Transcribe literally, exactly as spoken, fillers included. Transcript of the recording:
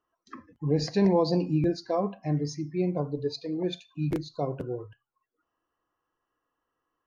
Wriston was an Eagle Scout and recipient of the Distinguished Eagle Scout Award.